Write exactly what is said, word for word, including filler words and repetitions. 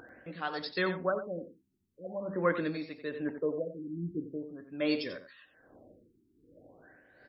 in college, there wasn't, I wanted to work in the music business, there wasn't a music business major.